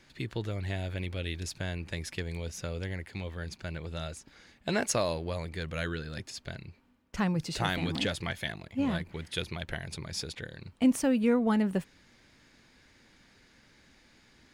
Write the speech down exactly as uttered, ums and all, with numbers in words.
People don't have anybody to spend Thanksgiving with, so they're going to come over and spend it with us. And that's all well and good, but I really like to spend time with just time your with just my family, yeah. like with just my parents and my sister. And, and so you're one of the